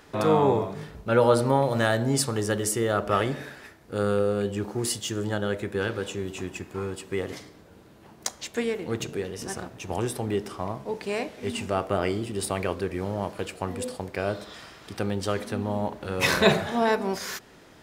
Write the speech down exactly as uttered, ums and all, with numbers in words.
Euh... Malheureusement, on est à Nice, on les a laissés à Paris. Euh, du coup, si tu veux venir les récupérer, bah, tu, tu, tu, peux, tu peux y aller. Je peux y aller? Oui, tu peux y aller, c'est ça. Tu prends juste ton billet de train. Ok. Et tu vas à Paris, tu descends à la gare de Lyon, après tu prends le bus trente-quatre qui t'emmène directement. Euh... ouais, bon.